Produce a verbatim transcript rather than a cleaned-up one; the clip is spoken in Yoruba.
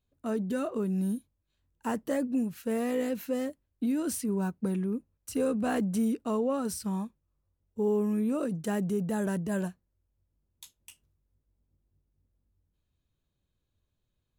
Ọjọ́ Òní, atẹ́gùn fẹ́ẹ́rẹ́fẹ́ yóò sì wà pẹ̀lú. Tí ó bá di ọwọ́ ọ̀sán, oòrùn yóò jáde dáradára.